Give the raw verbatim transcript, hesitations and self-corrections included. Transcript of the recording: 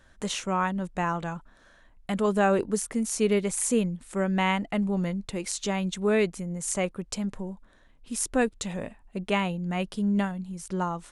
the shrine of Balder, and although it was considered a sin for a man and woman to exchange words in this sacred temple, he spoke to her, again making known his love.